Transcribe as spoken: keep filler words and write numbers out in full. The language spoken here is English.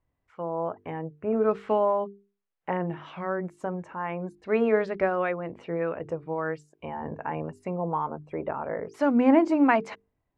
full and beautiful and hard sometimes. Three years ago, I went through a divorce and I am a single mom of three daughters. So managing my time